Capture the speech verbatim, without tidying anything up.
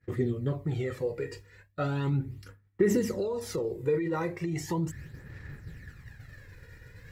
you know, knock me here for a bit. Um, this is also very likely something